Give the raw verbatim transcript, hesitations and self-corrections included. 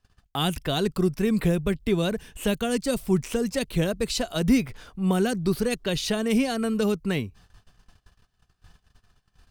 आजकाल कृत्रिम खेळपट्टीवर सकाळच्या फुटसलच्या खेळापेक्षा अधिक मला दुसऱ्या कशानेही आनंद होत नाही.